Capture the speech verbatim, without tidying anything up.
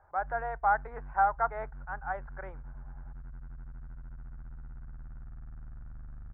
Birthday parties have cupcakes and ice cream.